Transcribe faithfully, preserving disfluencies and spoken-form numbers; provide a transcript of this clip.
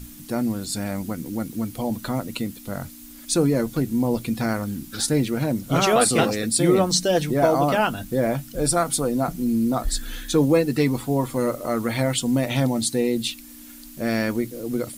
done was uh, when, when when Paul McCartney came to Perth. So yeah, we played Mull of Kintyre on the stage with him. Absolutely insane. You were on stage with yeah, Paul McCartney? Yeah, it's absolutely not, nuts. So we went the day before for a rehearsal, met him on stage. Uh, we we got